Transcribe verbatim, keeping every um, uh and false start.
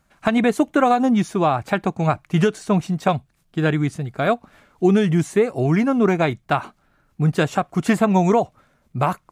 한 입에 쏙 들어가는 뉴스와 찰떡궁합, 디저트송 신청 기다리고 있으니까요. 오늘 뉴스에 어울리는 노래가 있다. 문자 샵 구칠삼공으로 막